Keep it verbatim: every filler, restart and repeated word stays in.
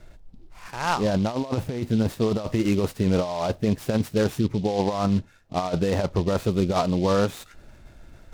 How? Yeah, not a lot of faith in this Philadelphia Eagles team at all. I think since their Super Bowl run, uh, they have progressively gotten worse.